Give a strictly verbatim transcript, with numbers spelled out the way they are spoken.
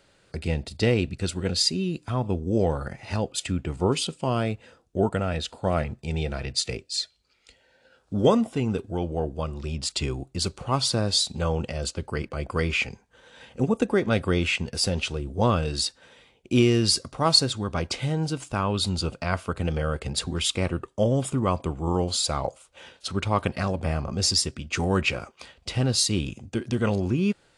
again today, because we're going to see how the war helps to diversify organized crime in the United States. One thing that World War One leads to is a process known as the Great Migration. And what the Great Migration essentially was is a process whereby tens of thousands of African Americans who were scattered all throughout the rural South, so we're talking Alabama, Mississippi, Georgia, Tennessee, they're, they're going to leave